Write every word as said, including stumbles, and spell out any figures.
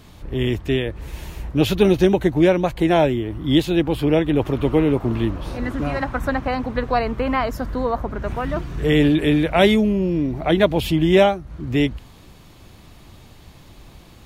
Este, nosotros nos tenemos que cuidar más que nadie, y eso te puedo asegurar que los protocolos los cumplimos. En el sentido no. de las personas que deben cumplir cuarentena, ¿eso estuvo bajo protocolo? El, el, hay, un, hay una posibilidad de